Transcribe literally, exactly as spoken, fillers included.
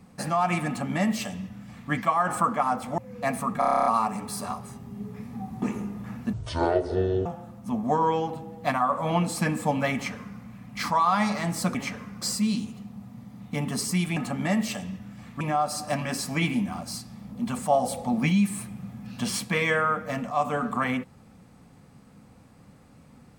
Not even to mention regard for God's word and for God himself. The devil, the world, and our own sinful nature try and succeed in deceiving, to mention us and misleading us into false belief, despair, and other great